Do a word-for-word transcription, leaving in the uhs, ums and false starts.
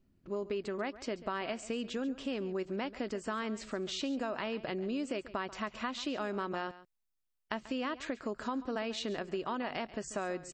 will be directed by S E Jun Kim with mecha designs from Shingo Abe and music by Takashi Omama. A theatrical compilation of the Honor episodes,